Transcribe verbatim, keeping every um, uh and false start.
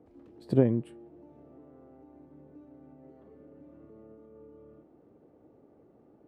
strange.